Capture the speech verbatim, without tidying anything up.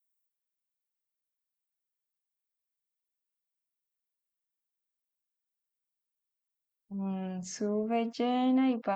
Mm, sube llena y va